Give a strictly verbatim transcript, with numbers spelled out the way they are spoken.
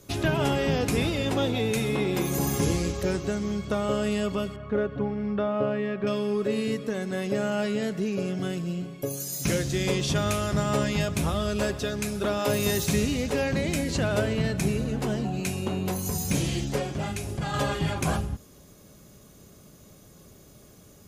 एकदन्ताय वक्रतुण्डाय गौरीतनयाय धीमहि गजेशानाय भालचन्द्राय श्रीगणेशाय धीमहि।